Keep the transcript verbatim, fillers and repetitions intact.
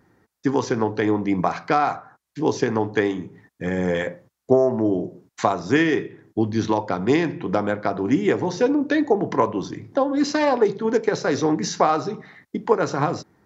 se você não tem onde embarcar, se você não tem é, como fazer o deslocamento da mercadoria, você não tem como produzir. Então, isso é a leitura que essas O N Gs fazem e, por essa razão,